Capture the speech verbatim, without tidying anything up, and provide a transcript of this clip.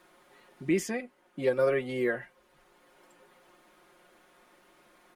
Vice y Another Year.